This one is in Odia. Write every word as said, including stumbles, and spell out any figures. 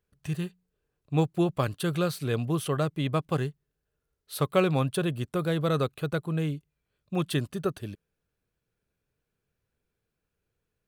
ରାତିରେ ମୋ ପୁଅ ପାଞ୍ଚ ଗ୍ଲାସ୍ ଲେମ୍ବୁ ସୋଡ଼ା ପିଇବା ପରେ ସକାଳେ ମଞ୍ଚରେ ଗୀତ ଗାଇବାର ଦକ୍ଷତାକୁ ନେଇ ମୁଁ ଚିନ୍ତିତ ଥିଲି।